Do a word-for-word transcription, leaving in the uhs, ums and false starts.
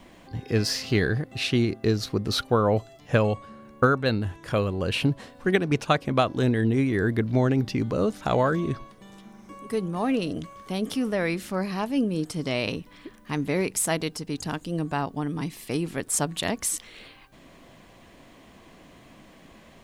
is here. She is with the Squirrel Hill Urban Coalition. We're going to be talking about Lunar New Year. Good morning to you both. How are you? Good morning. Thank you, Larry, for having me today. I'm very excited to be talking about one of my favorite subjects.